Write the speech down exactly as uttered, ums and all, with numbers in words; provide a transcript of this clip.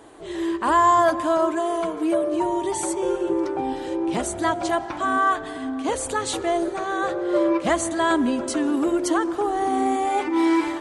Al correre ognuno decide qu'est la chapa, qu'est la bella, qu'est la mituta que